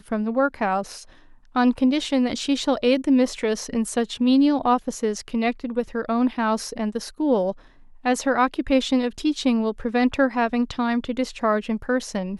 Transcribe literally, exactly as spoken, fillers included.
from the workhouse, on condition that she shall aid the mistress in such menial offices connected with her own house and the school, as her occupation of teaching will prevent her having time to discharge in person.